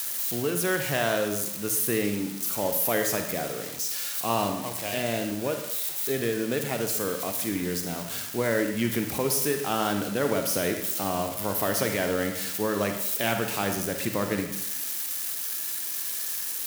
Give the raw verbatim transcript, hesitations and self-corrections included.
Blizzard has this thing called Fireside Gatherings. Um, okay. And what it is, and they've had this for a few years now, where you can post it on their website uh, for a Fireside Gathering, where it like advertises that people are going to